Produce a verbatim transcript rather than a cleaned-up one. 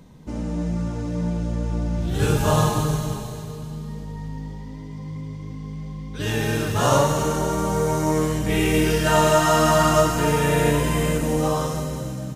Le vent, le vent, beloved one.